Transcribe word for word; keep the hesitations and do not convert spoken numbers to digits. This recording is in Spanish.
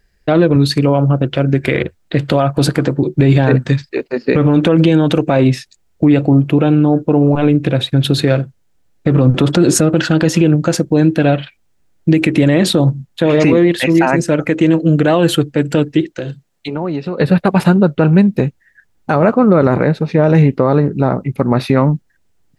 Dale, porque sí lo vamos a tachar de que es todas las cosas que te, pu- te dije Sí, antes. sí, sí, sí. De pronto alguien en otro país cuya cultura no promueve la interacción social. De pronto usted- esa persona casi que nunca se puede enterar de que tiene eso. O sea, ella puede Sí, vivir su vida sin saber exacto. que tiene un grado de su espectro autista. Y no, y eso, eso está pasando actualmente. Ahora con lo de las redes sociales y toda la, la información